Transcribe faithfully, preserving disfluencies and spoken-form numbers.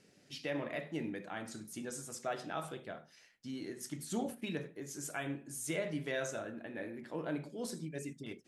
Stämme und Ethnien mit einzubeziehen. Das ist das Gleiche in Afrika. Die, es gibt so viele, es ist ein sehr diverser, eine, eine, eine große Diversität.